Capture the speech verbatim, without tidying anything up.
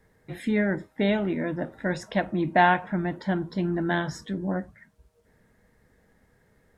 The fear of failure that first kept me back from attempting the masterwork.